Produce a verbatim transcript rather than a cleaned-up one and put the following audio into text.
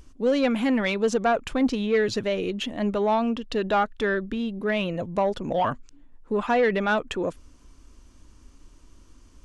William Henry was about twenty years of age and belonged to Doctor B. Grain of Baltimore, who hired him out to a